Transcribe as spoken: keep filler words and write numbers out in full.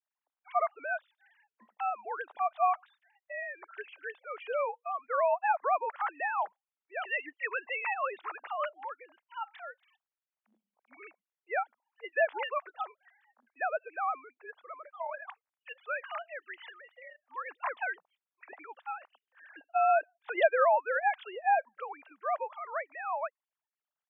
Morgan's Pop Talks and Chris Christo Show. Um, they're all at BravoCon now. Yeah, you see what they always want to call it Morgan's Pop Tarts. Yeah, is that real? Yeah, that's a nom. That's what I'm going to call it now. Just like uh, every cemetery, Morgan's Pop Tarts. Single pies. Uh, so yeah, they're all, they're actually at going to BravoCon right now. Like,